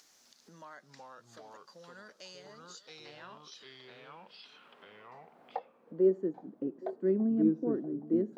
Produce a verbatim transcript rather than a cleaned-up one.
Mark, mark from mark the corner from edge, corner out, out, out, out. This is extremely important. This